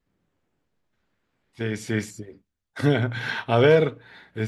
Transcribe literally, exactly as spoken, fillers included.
Sí, sí, sí. A ver,